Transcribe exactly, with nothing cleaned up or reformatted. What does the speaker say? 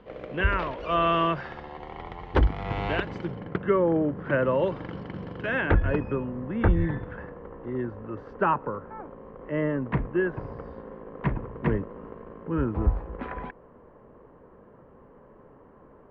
Now, uh, that's the go pedal. That, I believe, is the stopper. And this, wait, what is this?